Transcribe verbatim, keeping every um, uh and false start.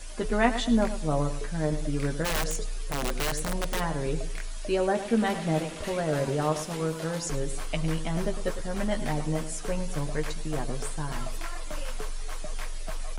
The directional flow of current be reversed by reversing the battery. The electromagnetic polarity also reverses, and the end of the permanent magnet swings over to the other side.